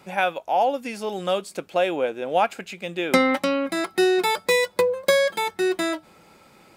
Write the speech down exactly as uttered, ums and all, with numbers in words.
You have all of these little notes to play with, and watch what you can do.